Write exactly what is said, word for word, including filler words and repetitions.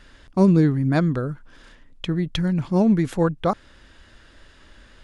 Only remember to return home before dark.